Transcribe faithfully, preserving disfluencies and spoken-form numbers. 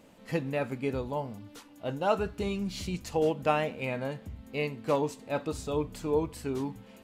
could never get along. Another thing she told Diana in Ghost episode two oh two